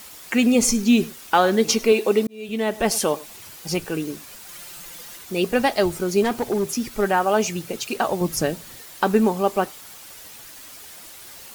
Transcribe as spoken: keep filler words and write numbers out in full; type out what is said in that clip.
Klidně si jdi, ale nečekej ode mě jediné peso, řekl jí. Nejprve Eufrozina po ulicích prodávala žvíkačky a ovoce, aby mohla platit.